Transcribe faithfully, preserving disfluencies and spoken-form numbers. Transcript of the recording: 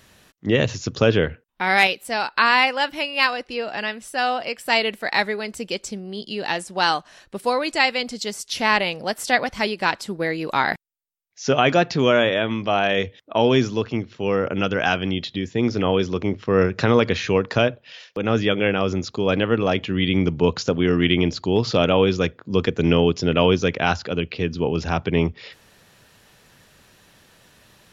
Yes, it's a pleasure. All right. So I love hanging out with you, and I'm so excited for everyone to get to meet you as well. Before we dive into just chatting, let's start with how you got to where you are. So I got to where I am by always looking for another avenue to do things and always looking for kind of like a shortcut. When I was younger and I was in school, I never liked reading the books that we were reading in school. So I'd always like look at the notes and I'd always like ask other kids what was happening.